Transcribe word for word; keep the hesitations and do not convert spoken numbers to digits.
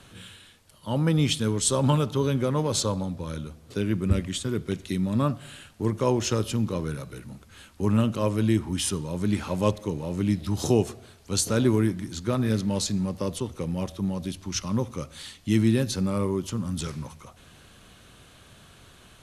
Ամեն ինչն է, որ սահմանը թողեն գանով է սահման պահելու։ Տեղի բնակիչները պետք է իմանան, որ կա ուշադրություն, կա վերաբերմունք, որ նրանք ավելի հույսով, ավելի հավատքով, ավելի դուխով վստահելի, որ զգան իրենց մասին մտածող կա, մարդու մատից փուշ անող կա եւ իրենց հնարավորություն ընձեռնող կա։